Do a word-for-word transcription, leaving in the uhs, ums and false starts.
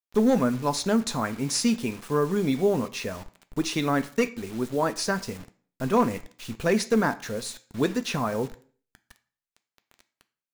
The woman lost no time in seeking for a roomy walnut shell, which she lined thickly with white satin, and on it she placed the mattress with the child